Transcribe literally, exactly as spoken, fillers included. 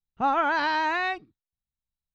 All right.